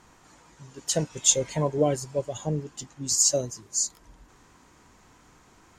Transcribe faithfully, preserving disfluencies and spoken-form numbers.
The temperature cannot rise above a hundred degrees Celsius.